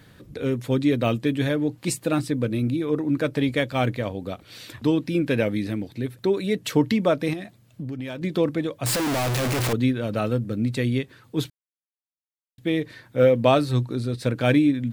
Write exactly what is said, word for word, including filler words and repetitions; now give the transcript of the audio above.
फौजी अदालतें जो है वो किस तरह से बनेंगी और उनका तरीक़ाकार क्या होगा। दो तीन तजावीज़ हैं मुख्तलिफ। तो ये छोटी बातें हैं, बुनियादी तौर पे जो असल बात है कि फौजी अदालत बननी चाहिए, उस पे बाज़ सरकारी